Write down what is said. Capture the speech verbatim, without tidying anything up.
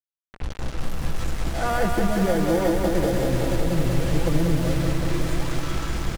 Ah, esse é